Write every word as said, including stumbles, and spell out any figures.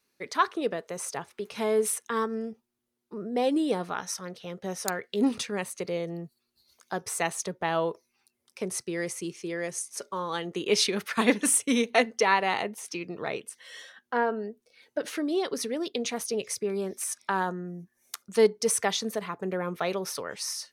talking about this stuff because um, many of us on campus are interested in, obsessed about conspiracy theorists on the issue of privacy and data and student rights. Um, but for me, it was a really interesting experience, um, the discussions that happened around VitalSource